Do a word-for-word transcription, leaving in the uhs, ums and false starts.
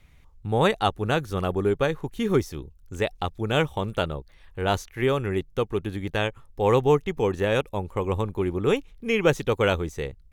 মই আপোনাক জনাবলৈ পাই সুখী হৈছো যে আপোনাৰ সন্তানক ৰাষ্ট্ৰীয় নৃত্য প্ৰতিযোগিতাৰ পৰৱৰ্তী পৰ্যায়ত অংশগ্ৰহণ কৰিবলৈ নিৰ্বাচিত কৰা হৈছে।